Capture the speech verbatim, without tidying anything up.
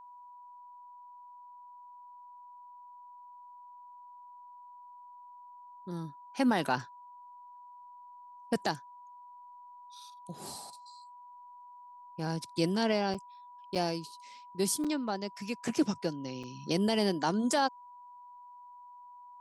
응. 해맑아. 됐다. 오, 야, 옛날에, 야, 몇십 년 만에 그게 그렇게 바뀌었네. 옛날에는 남자